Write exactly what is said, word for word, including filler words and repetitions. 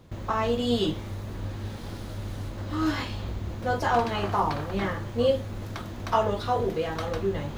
ไปดิเราจะเอาไงต่อเนี่ยนี่เอารถเข้าอู่ไปยังแล้วรถอยู่ไหน